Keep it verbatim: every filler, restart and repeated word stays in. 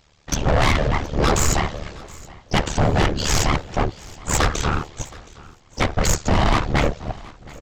quatre-vingt-dix-sept, cent trente, de Poster,